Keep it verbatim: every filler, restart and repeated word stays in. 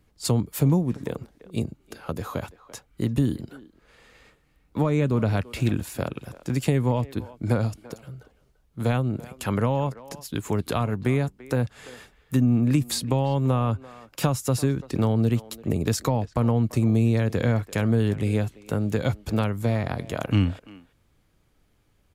som förmodligen inte hade skett i byn. Vad är då det här tillfället? Det kan ju vara att du möter en vän, en kamrat, du får ett arbete, din livsbana kastas ut i någon riktning. Det skapar någonting mer, det ökar möjligheten, det öppnar vägar. Mm.